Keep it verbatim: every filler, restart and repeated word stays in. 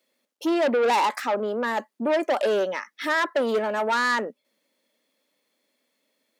พี่ดูแล account นี้มาด้วยตัวเองอ่ะห้าปีแล้วนะว่าน